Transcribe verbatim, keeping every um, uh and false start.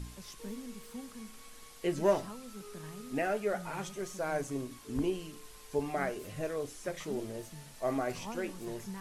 Es springen die Funken. It's wrong. Now you're ostracizing me for my heterosexualness or my straightness